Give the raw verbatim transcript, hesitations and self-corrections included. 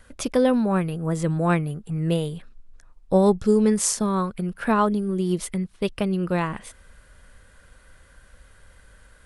particular morning was a morning in May, all bloom and song and crowding leaves and thickening grass.